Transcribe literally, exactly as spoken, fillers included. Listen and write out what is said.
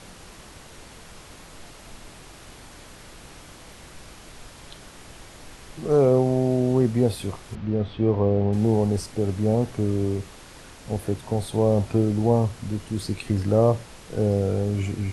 Euh, oui, bien sûr. Bien sûr, euh, nous, on espère bien que, en fait, qu'on soit un peu loin de toutes ces crises-là. Euh, je,